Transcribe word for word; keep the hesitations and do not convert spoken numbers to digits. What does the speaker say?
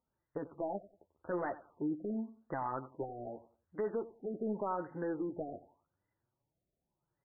It's best to let sleeping dogs lie. Visit sleeping dogs movie dot com.